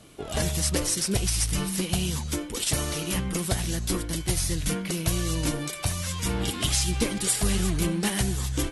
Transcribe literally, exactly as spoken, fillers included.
¿Cuántas veces me hiciste el feo? Pues yo quería probar la torta antes del recreo. Y mis intentos fueron en vano.